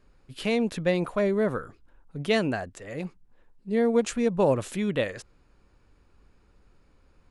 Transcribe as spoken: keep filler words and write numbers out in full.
We came to Banquet River again that day, near which we abode a few days.